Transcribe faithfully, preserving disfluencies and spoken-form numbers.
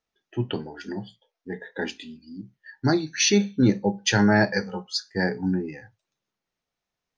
Tuto možnost, jak každý ví, mají všichni občané Evropské unie.